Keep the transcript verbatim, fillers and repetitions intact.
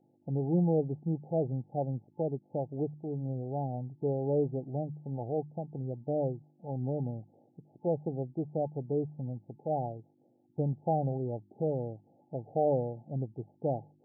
And the rumor of this new presence having spread itself whisperingly around, there arose at length from the whole company a buzz or murmur, expressive of disapprobation and surprise, then finally of terror, of horror, and of disgust.